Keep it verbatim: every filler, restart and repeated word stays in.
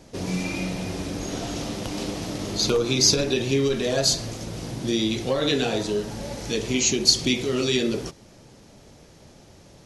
So he said that he would ask the organizer that he should speak early in the